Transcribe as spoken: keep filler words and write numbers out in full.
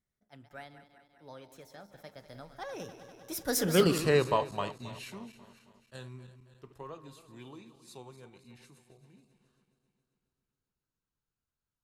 and brand loyalty as well. The fact that they know, hey, this person really care about my issue, and the product is really solving an issue for me.